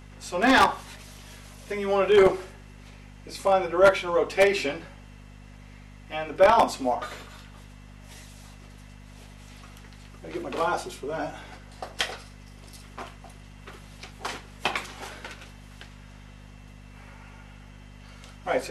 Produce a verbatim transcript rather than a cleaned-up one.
So now, the thing you want to do is find the direction of rotation and the balance mark. I gotta get my glasses for that. All right. So